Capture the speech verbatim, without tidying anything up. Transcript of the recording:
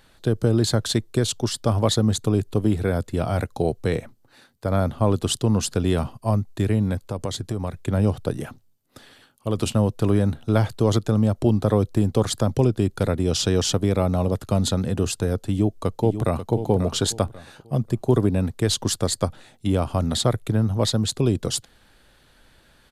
D P:n lisäksi keskusta, vasemmistoliitto, vihreät ja R K P. Tänään hallitustunnustelija Antti Rinne tapasi työmarkkinajohtajia. Hallitusneuvottelujen lähtöasetelmia puntaroittiin torstain Politiikka-radiossa, jossa vieraana olivat kansanedustajat Jukka Kopra kokoomuksesta, Antti Kurvinen keskustasta ja Hanna Sarkkinen vasemmistoliitosta.